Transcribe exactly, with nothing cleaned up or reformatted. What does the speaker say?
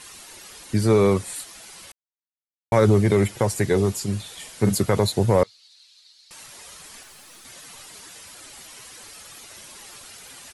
Diese halbe wieder durch Plastik ersetzen. Ich finde es so katastrophal.